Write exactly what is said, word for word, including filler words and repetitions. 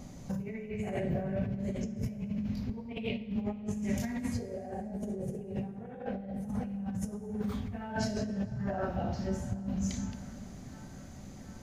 I'm very excited about it because I do think it will make an enormous difference to the Minnesota number, and it's something I'm so proud to be part of up to this point.